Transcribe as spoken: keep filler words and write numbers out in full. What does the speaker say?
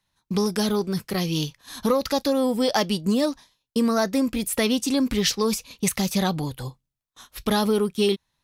благородных кровей, род который, увы, обеднел, и молодым представителям пришлось искать работу. В правой руке